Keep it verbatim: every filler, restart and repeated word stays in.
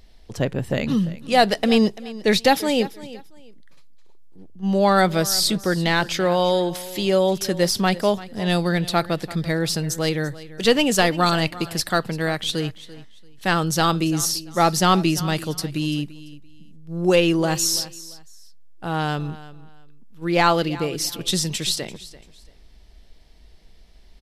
type of thing. Mm. Yeah, th- I mean, I mean, there's definitely, there's definitely more of a supernatural feel to this Michael. I know we're going to talk about the comparisons later, which I think is ironic because Carpenter actually found Zombies, Rob Zombie's Michael to be way less um, reality-based, which is interesting.